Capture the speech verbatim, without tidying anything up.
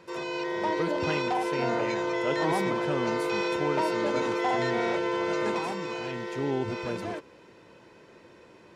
They're both playing with the same band. Douglas McCombs from Tortoise and the Rebels Community on bass. Ryan Jewell, who plays with